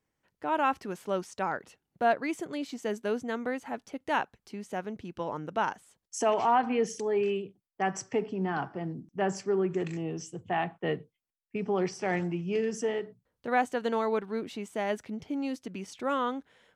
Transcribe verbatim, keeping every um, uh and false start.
got off to a slow start. But recently, she says those numbers have ticked up to seven people on the bus. So obviously, that's picking up, and that's really good news, the fact that people are starting to use it. The rest of the Norwood route, she says, continues to be strong,